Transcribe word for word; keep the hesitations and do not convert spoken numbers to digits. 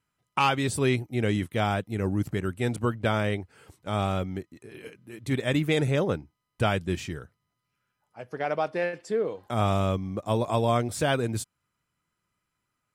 Obviously, you know, you've got, you know, Ruth Bader Ginsburg dying. Um, dude, Eddie Van Halen died this year. I forgot about that too. Um, al- along sadly, and this